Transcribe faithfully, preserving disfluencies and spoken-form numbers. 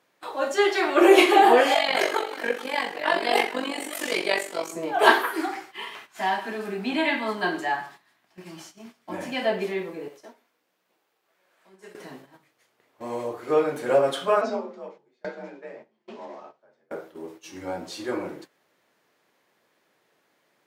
어쩔 줄 모르겠어요. 원래 그렇게 해야 돼요. 왜냐면 본인 스스로 얘기할 수도 없으니까. 자, 그리고 우리 미래를 보는 남자 도경씨. 어떻게 하다 미래를 보게 됐죠? 언제부터였나요? 어, 그거는 드라마 초반서부터 보기 시작하는데 어, 아까 제가 또 중요한 지령을